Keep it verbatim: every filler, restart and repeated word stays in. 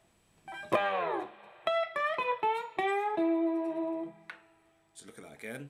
So look at that again.